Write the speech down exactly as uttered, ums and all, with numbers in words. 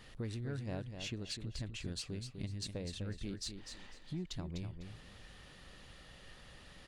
Raising her head, she looks contemptuously in his face and repeats, "You tell me."